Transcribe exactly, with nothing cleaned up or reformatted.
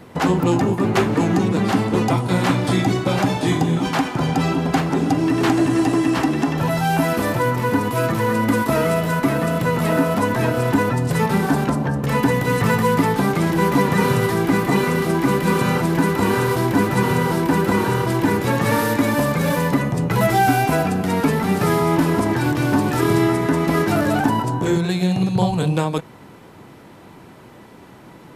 Early in the morning, I'm a